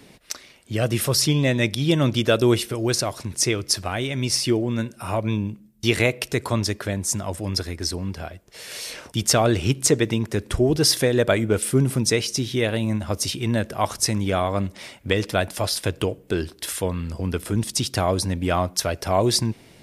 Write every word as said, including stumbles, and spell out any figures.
Ja, die fossilen Energien und die dadurch verursachten C O zwei Emissionen haben direkte Konsequenzen auf unsere Gesundheit. Die Zahl hitzebedingter Todesfälle bei über fünfundsechzigjährigen hat sich innerhalb achtzehn Jahren weltweit fast verdoppelt, von hundertfünfzigtausend im Jahr zweitausend